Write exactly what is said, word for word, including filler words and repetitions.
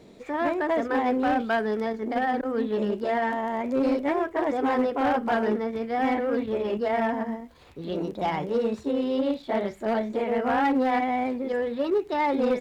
Kasmani pabana sidaru jireja, Nita kasmani pabana sidaru jireja, Женитали си, шарсо зерваня, Женитали